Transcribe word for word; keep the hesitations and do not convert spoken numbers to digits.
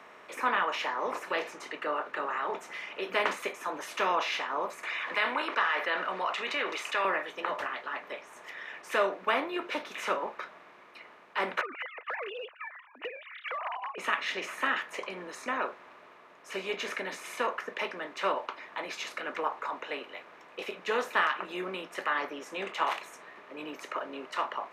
It's on our shelves, waiting to be go, go out. It then sits on the store shelves, and then we buy them, and what do we do? We store everything upright like this. So when you pick it up, and it's actually sat in the snow. So you're just going to suck the pigment up, and it's just going to block completely. If it does that, you need to buy these new tops, and you need to put a new top on.